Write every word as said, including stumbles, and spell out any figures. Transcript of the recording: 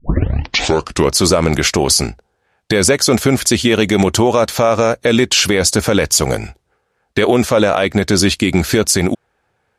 Traktor zusammengestoßen. Der sechsundfünfzigjährige Motorradfahrer erlitt schwerste Verletzungen. Der Unfall ereignete sich gegen vierzehn Uhr.